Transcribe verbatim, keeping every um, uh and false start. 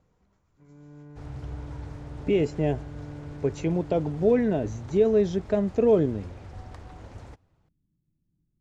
Песня «Почему так больно? Сделай же контрольный».